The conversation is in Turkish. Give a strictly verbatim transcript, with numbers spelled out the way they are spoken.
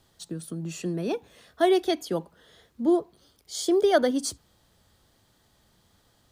başlıyorsun düşünmeye. Hareket yok. Bu şimdi ya da hiç